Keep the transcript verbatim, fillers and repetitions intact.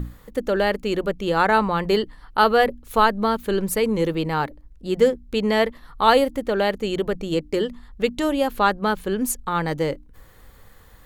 ஆயிரத்து தொள்ளாயிரத்து இருபத்தி ஆறாம் ஆண்டில் அவர் ஃபாத்மா ஃபிலிம்ஸை நிறுவினார், இது பின்னர் ஆயிரத்து தொள்ளாயிரத்து இருபத்தி எட்டில் விக்டோரியா-ஃபாத்மா ஃபிலிம்ஸ் ஆனது.